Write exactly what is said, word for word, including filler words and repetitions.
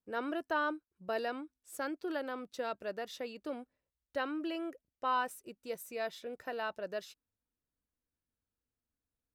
नम्रतां, बलं, सन्तुलनं च प्रदर्शयितुं टम्बलिङ्ग् पास् इत्यस्य शृङ्खला प्रदर्शिता।